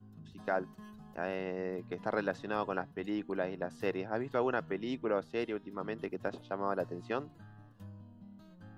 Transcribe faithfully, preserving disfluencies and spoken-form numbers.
musical eh, que está relacionado con las películas y las series. ¿Has visto alguna película o serie últimamente que te haya llamado la atención?